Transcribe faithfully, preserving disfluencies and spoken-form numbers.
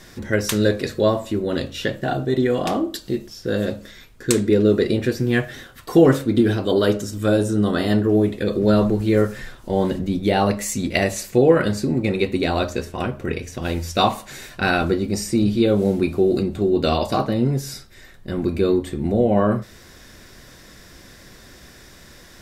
person look as well if you want to check that video out. It's uh, could be a little bit interesting here. Of course, we do have the latest version of Android available here on the Galaxy S four, and soon we're going to get the Galaxy S five. Pretty exciting stuff. Uh, but you can see here when we go into the settings and we go to more,